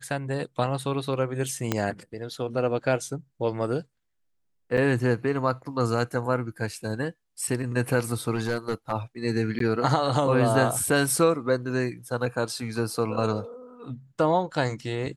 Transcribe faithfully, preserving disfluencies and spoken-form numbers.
Sen de bana soru sorabilirsin yani. Benim sorulara bakarsın. Olmadı. Evet evet benim aklımda zaten var birkaç tane. Senin ne tarzda soracağını da tahmin edebiliyorum. Allah O yüzden Allah. sen sor, bende de sana karşı güzel sorular var. Ee, Tamam kanki.